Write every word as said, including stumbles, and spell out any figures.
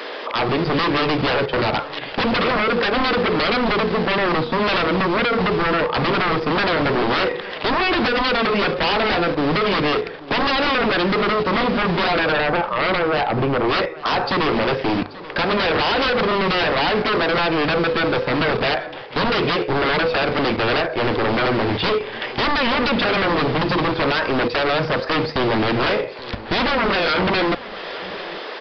அப்படின்னு சொல்லி வேடிக்கையாக சொன்னாராம். இப்படி ஒரு கவிஞருக்கு மனம் வெறுத்து போன ஒரு சூழ்நிலை வந்து ஊரவிட்டு போகணும் அப்படிங்கிற ஒரு சிந்தனை வந்தபோது இன்னொரு கவிஞர் எழுதிய பாடல் அதற்கு உதவியது. முன்னாலும் அந்த ரெண்டு பேரும் தொழில் போட்டியாளராக ஆனவங்க அப்படிங்கிறது ஆச்சரியமான செய்தி. கவிஞர் ராஜாவினுடைய வாழ்க்கை வரலாறு இடம்பெற்ற இந்த சம்பவத்தை இன்னைக்கு உங்களோட ஷேர் பண்ணிக்கிறதுல எனக்கு ரொம்ப மகிழ்ச்சி. இந்த யூடியூப் சேனல் உங்களுக்கு பிடிச்சிருக்குன்னு சொன்னா இந்த சேனலை சப்ஸ்கிரைப் செய்யுங்க. வீடியோ உங்கள் நண்பர்கள்